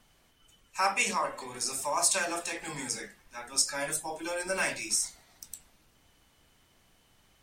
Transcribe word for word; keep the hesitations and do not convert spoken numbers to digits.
Happy hardcore is a fast style of techno music that was kind of popular in the nineties.